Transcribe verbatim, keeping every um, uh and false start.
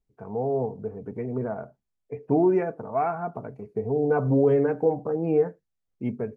Estamos desde pequeños, mira, estudia, trabaja para que estés en una buena compañía y